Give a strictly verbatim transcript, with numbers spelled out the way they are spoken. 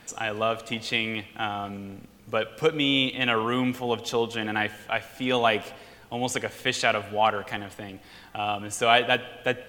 I love teaching, um, but put me in a room full of children and I, I feel like almost like a fish out of water kind of thing. Um, and so I, that, that